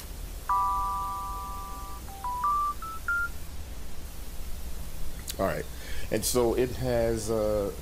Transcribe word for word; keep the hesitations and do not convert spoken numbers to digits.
All right, and so it has uh,